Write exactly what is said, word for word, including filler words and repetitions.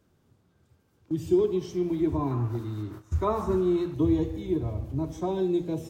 У сьогоднішньому Євангелії сказані до Яїра, начальника